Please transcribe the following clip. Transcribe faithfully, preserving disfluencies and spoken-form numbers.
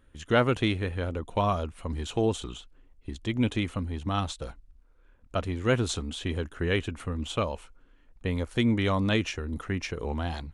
His gravity he had acquired from his horses, his dignity from his master, but his reticence he had created for himself, being a thing beyond nature in creature or man.